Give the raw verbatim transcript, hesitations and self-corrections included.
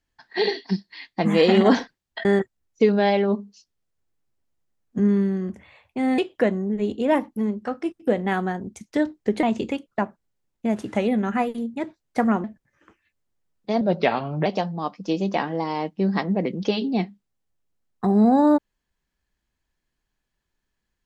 Thành người yêu á. Ừ. Siêu mê luôn. Ừm, ờ, thích quyển gì, ý là ừ, có cái quyển nào mà từ trước từ trước này chị thích đọc, nên là chị thấy là nó hay nhất trong lòng? Nếu mà chọn để chọn một thì chị sẽ chọn là Kiêu Hãnh và Định Kiến nha. Ồ,